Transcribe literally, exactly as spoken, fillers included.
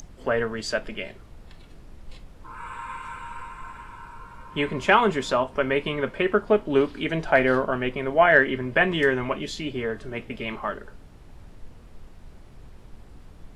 Play to reset the game. You can challenge yourself by making the paperclip loop even tighter or making the wire even bendier than what you see here to make the game harder.